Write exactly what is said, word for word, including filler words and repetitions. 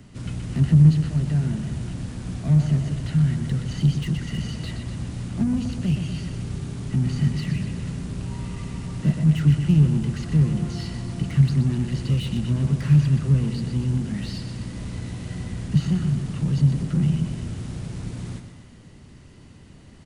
And from this point on, all sense of time doth cease to exist. Only space and the sensory. That which we feel and experience becomes the manifestation of all the cosmic waves of the universe. The sound pours into the brain.